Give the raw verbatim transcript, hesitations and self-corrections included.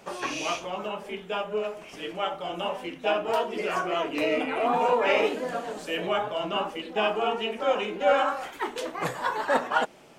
C'est moi qu'on enfile d'abord, c'est moi qu'on enfile d'abord, dit la mariée. Oh oui, c'est moi qu'on enfile d'abord, dit le corridor.